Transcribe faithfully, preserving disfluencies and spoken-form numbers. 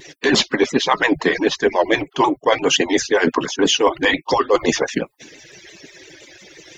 es precisamente en este momento cuando se inicia el proceso de colonización.